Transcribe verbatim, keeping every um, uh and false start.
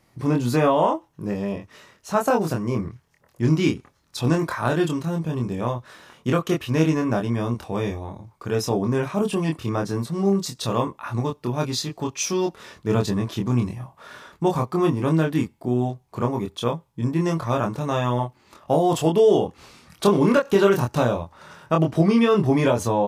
보내주세요. 네, 사사구사님, 윤디, 저는 가을을 좀 타는 편인데요. 이렇게 비 내리는 날이면 더해요. 그래서 오늘 하루 종일 비 맞은 송뭉치처럼 아무것도 하기 싫고 축 늘어지는 기분이네요. 뭐 가끔은 이런 날도 있고 그런 거겠죠? 윤디는 가을 안 타나요? 어, 저도 전 온갖 계절을 다 타요. 아, 뭐 봄이면 봄이라서